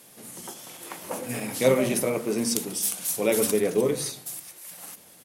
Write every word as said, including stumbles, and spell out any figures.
Quero registrar a presença dos colegas vereadores,